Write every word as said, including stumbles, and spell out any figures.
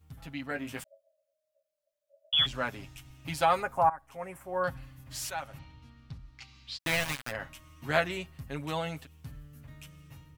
to be ready to. He's ready. He's on the clock twenty-four seven. Standing there, ready and willing to